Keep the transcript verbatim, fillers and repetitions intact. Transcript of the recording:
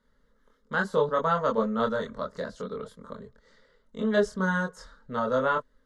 من سهرابم و با نادا این پادکست رو درست میکنیم. این قسمت نادا